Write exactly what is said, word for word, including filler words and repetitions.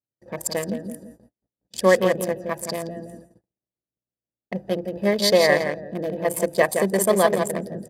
Question. Short answer question. I thank the pair share, and it has suggested this eleventh sentence.